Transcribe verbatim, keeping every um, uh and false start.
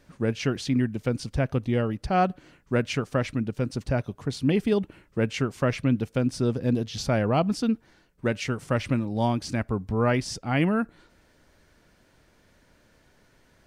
Redshirt senior defensive tackle Diari Todd, redshirt freshman defensive tackle Chris Mayfield, redshirt freshman defensive end Josiah Robinson, redshirt freshman long snapper Bryce Eimer,